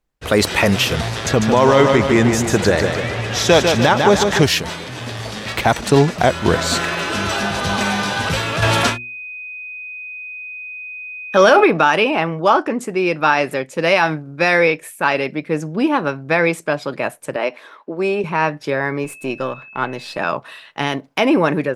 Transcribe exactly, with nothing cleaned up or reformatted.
Place pension. Tomorrow, Tomorrow begins, begins today. today. Search, Search NatWest, NatWest Cushion. Capital at risk. Hello, everybody, and welcome to The Advisor. Today, I'm very excited because we have a very special guest today. We have Jeremy Stiegel on the show. And anyone who does